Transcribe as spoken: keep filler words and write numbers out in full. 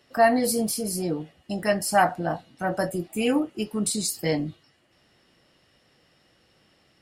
El cant és incisiu, incansable, repetitiu i consistent.